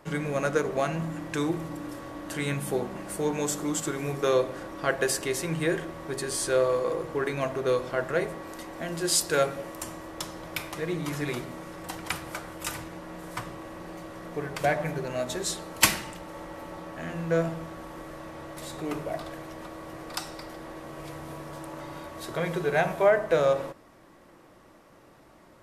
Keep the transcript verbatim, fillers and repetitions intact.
remove another one, two, three and four. Four more screws to remove the hard disk casing here, which is uh, holding on to the hard drive, and just uh, very easily put it back into the notches and uh, screw it back. So coming to the RAM part, uh,